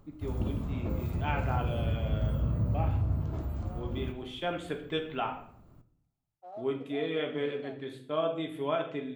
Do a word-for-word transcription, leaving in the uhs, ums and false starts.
انت وانت قاعده على البحر وبي- والشمس بتطلع، وانت ايه ب- بتصطادي في وقت